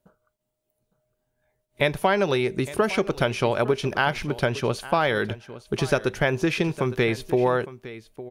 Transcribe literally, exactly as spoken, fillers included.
And finally, the threshold potential at which an action potential is fired, which is at the transition from phase four